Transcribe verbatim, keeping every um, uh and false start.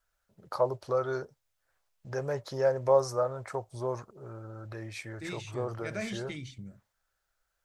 kalıpları demek ki yani bazılarının çok zor e, değişiyor, çok Değişiyor zor ya da hiç dönüşüyor. değişmiyor.